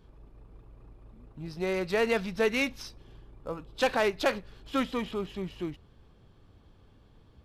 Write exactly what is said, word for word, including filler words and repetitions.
Nic nie jedzie, nie widzę nic. Czekaj, czekaj, stój, stój, stój, stój, stój.